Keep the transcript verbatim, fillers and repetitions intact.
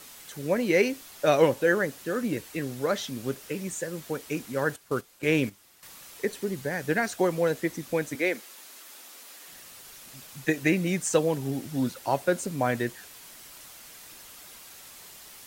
twenty-eighth, uh, oh, they're ranked thirtieth in rushing with eighty-seven point eight yards per game. It's really bad. They're not scoring more than fifty points a game. They, they need someone who who's offensive minded.